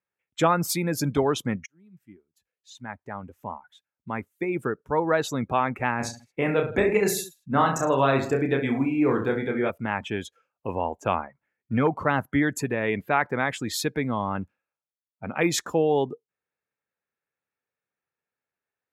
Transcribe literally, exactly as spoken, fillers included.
John Cena's endorsement, Dream Feuds, SmackDown to Fox, my favorite pro wrestling podcast, and the biggest non-televised W W E or W W F matches of all time. No craft beer today. In fact, I'm actually sipping on an ice-cold